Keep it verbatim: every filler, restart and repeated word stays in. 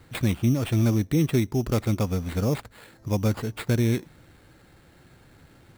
Chin osiągnęły pięć i pół procent wzrost wobec cztery